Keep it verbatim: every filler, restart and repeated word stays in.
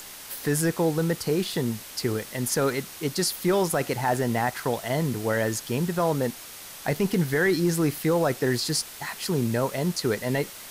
physical limitation to it. And so it, it just feels like it has a natural end, whereas game development, I think, can very easily feel like there's just actually no end to it. And I,